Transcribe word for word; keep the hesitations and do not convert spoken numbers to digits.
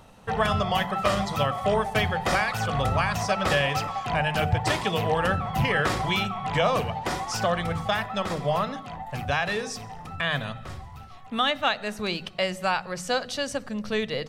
Around the microphones with our four favorite facts from the last seven days, and in no particular order, here we go. Starting with fact number one, and that is Anna. My fact this week is that researchers have concluded